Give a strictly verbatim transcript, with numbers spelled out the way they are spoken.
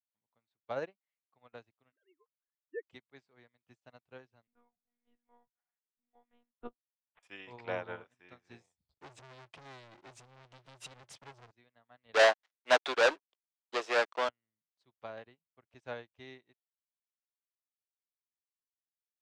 como con su padre, como lo hace con un amigo, ya que, pues, obviamente están atravesando un mismo momento. Sí, claro, O sí, sí. entonces, siento que es muy difícil expresarse de una manera natural, ya sea con su padre, porque sabe que